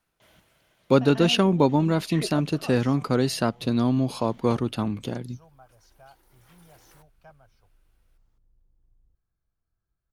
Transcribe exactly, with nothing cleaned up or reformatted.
با داداشم و بابام رفتیم سمت تهران کارای ثبت نام و خوابگاه رو تموم کردیم.